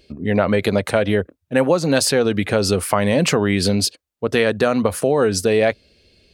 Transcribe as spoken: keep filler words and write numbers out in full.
you're not making the cut here. And it wasn't necessarily because of financial reasons. What they had done before is they